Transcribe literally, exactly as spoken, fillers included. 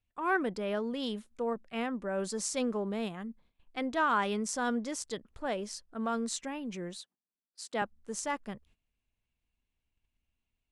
Armadale leave Thorpe Ambrose a single man, and die in some distant place among strangers. Step the second.